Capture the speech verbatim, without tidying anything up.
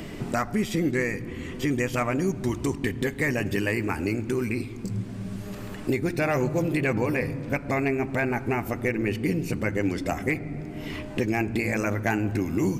Tapi sing de sing desawan itu butuh dedek lan jelai maning tuli. Niku secara hukum tidak boleh. Ketone ngepenakna fakir miskin sebagai mustahik dengan dielerkan dulu